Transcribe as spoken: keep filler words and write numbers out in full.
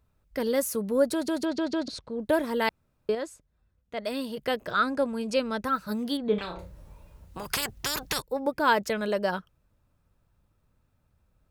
काल्हि सुबुह जो जो जो जो स्कूटर हलाए वियसि, तॾहिं हिक कांग मुंहिंजे मथां हंगी ॾिनो। मूंखे तुर्त उॿिका अचण लॻा।